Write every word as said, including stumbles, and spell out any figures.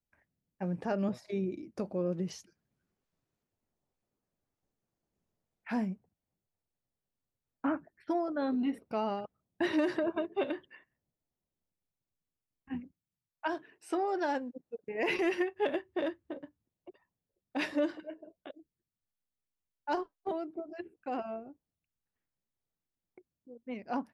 多分楽しいところでした。はい。あ、そうなんですか。はい。あ、そうなんですね。あ、ほんとですか？そうね、あ、